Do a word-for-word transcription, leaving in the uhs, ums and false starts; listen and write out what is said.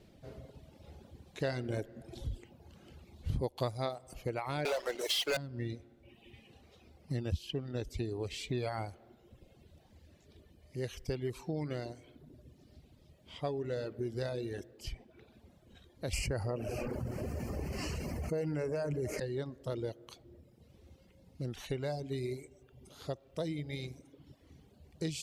كانت فقهاء في العالم الإسلامي من السنة والشيعة يختلفون حول بداية الشهر، فإن ذلك ينطلق من خلال خطين